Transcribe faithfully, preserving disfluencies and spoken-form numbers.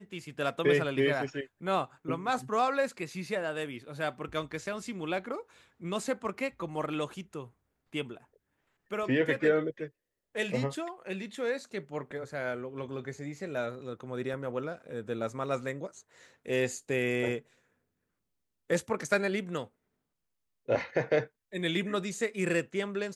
y si te la tomes sí, a la ligera. Sí, sí, sí. No, lo más probable es que sí sea de Adebis. O sea, porque aunque sea un simulacro, no sé por qué, como relojito tiembla. Pero sí, efectivamente. El dicho, el dicho es que porque, o sea, lo, lo, lo que se dice, la, lo, como diría mi abuela, eh, de las malas lenguas, este, es porque está en el himno. En el himno dice, y retiemblen